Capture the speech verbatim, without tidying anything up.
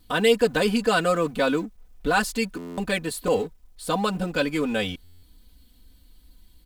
అనేక దైహిక అనారోగ్యాలు ప్లాస్టిక్ బ్రోన్కైటిస్తో సంబంధం కలిగి ఉన్నాయి.